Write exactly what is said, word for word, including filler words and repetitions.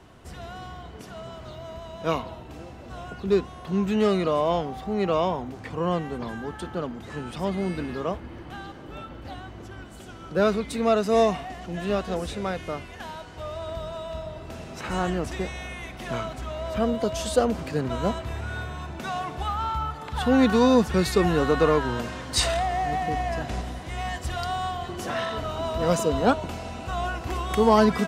야, 근데 동준이 형이랑 송이랑 뭐 결혼한대나 뭐 어쨌대나 뭐 그런 이상한 소문 들리더라? 내가 솔직히 말해서 동준이 형한테 너무 실망했다. 사람이 어떻게... 야, 사람들 다 출세하면 그렇게 되는 건가? 송이도 별 수 없는 여자더라고. 참, 진짜. 야, 내가 썼냐? 너 많이 그...